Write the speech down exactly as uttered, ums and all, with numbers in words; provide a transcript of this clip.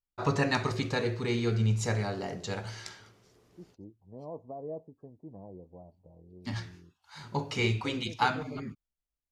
poterne approfittare pure io di iniziare a leggere. Sì, sì, ne ho svariati centinaia, guarda. E... Ok, quindi... Penso che am-